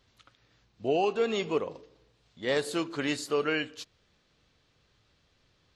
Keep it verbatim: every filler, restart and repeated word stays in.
모든 입으로 예수 그리스도를